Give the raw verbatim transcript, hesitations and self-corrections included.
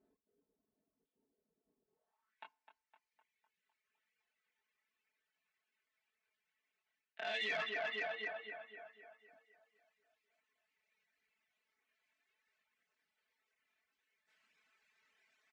ايوه ايوه ايوه ايوه ايوه